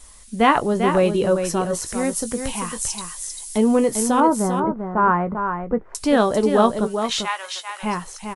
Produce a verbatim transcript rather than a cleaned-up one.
That was that the way was the oak saw the spirits of the past. past. And when it and saw when it them, saw it sighed, but still, but still it welcomed, it welcomed the shadows of the past.